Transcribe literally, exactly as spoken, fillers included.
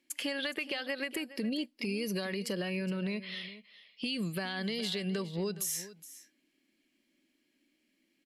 खेल रहे थे, क्या कर रहे थे, इतनी तेज गाड़ी चलाई उन्होंने, he vanished in the woods.